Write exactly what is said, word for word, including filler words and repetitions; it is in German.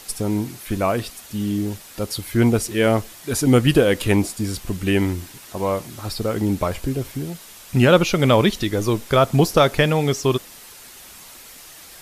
dann vielleicht, die dazu führen, dass er es immer wieder erkennt, dieses Problem. Aber hast du da irgendwie ein Beispiel dafür? Ja, da bist du schon genau richtig. Also gerade Mustererkennung ist so